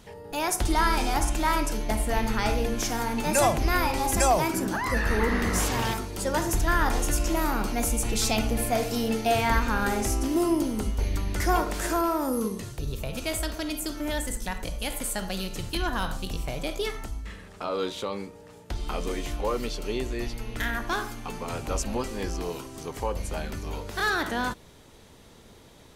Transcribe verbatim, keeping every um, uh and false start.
Er ist klein, er ist klein, trägt dafür einen Heiligenschein. Er no. sagt nein, er sagt no. nein zum Abgehobensein. Sowas ist rar, das ist klar. Messis Geschenk gefällt ihm, er heißt Moo Coco. Wie gefällt dir der Song von den Superheroes? Ist klar der erste Song bei YouTube überhaupt. Wie gefällt er dir? Also schon, also ich freue mich riesig. Aber? Aber das muss nicht so sofort sein, so. Ah, doch.